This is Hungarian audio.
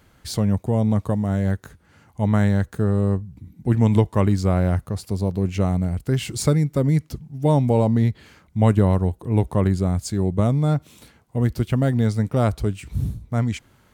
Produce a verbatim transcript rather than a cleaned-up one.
viszonyok vannak, amelyek, amelyek úgymond lokalizálják azt az adott zsánert. És szerintem itt van valami magyar lokalizáció benne, amit hogyha megnéznénk, lehet, hogy nem is